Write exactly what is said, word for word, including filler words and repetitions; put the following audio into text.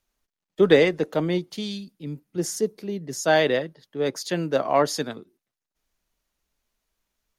Today, the committee implicitly decided to extend the arsenal.